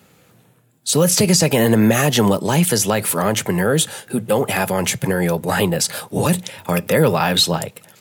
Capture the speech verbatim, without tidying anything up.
So let's take a second and imagine what life is like for entrepreneurs who don't have entrepreneurial blindness. What are their lives like?